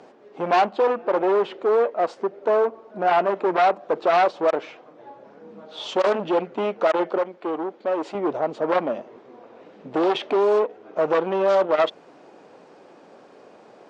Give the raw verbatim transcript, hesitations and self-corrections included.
हिमाचल प्रदेश के अस्तित्व में आने के बाद पचास वर्ष स्वर्ण जयंती कार्यक्रम के रूप में इसी विधानसभा में देश के आदरणीय राष्ट्र